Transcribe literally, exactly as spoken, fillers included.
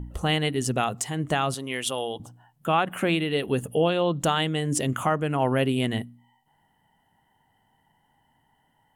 planet is about ten thousand years old. God created it with oil, diamonds, and carbon already in it.